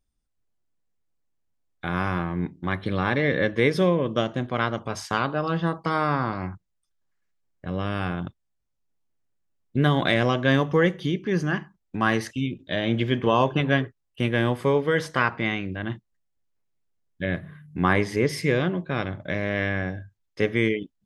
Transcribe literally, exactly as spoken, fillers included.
A McLaren, é, desde o, da temporada passada, ela já tá. Ela. Não, ela ganhou por equipes, né? Mas que é individual, quem ganhou, quem ganhou foi o Verstappen ainda, né? É. Mas esse ano, cara, é, teve.